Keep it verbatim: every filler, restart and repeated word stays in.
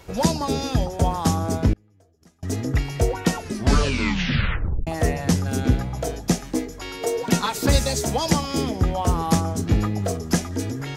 Woman, and uh, I say this woman,